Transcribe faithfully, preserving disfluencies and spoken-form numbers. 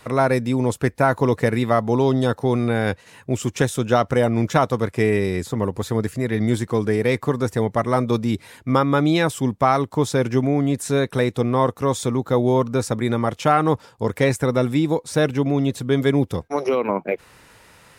Parlare di uno spettacolo che arriva a Bologna con eh, un successo già preannunciato, perché insomma lo possiamo definire il musical dei record. Stiamo parlando di Mamma Mia, sul palco Sergio Muniz, Clayton Norcross, Luca Ward, Sabrina Marciano, orchestra dal vivo. Sergio Muniz, benvenuto. Buongiorno.